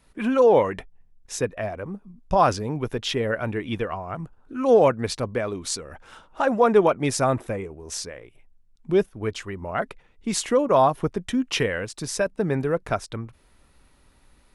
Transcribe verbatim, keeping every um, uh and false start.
"Lord," said Adam, pausing with a chair under either arm. "Lord, Mister Bellew, sir, I wonder what Miss Anthea will say." With which remark he strode off with the two chairs to set them in their accustomed